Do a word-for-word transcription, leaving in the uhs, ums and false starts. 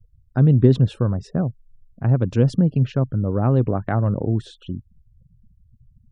I'm in business for myself. I have a dressmaking shop in the Raleigh block out on O Street.